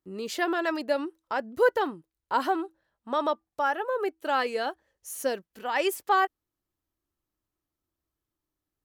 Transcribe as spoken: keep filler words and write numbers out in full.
निशमनमिदम् अद्भुतम्! अहं मम परममित्राय सर्प्रैस् पार्टी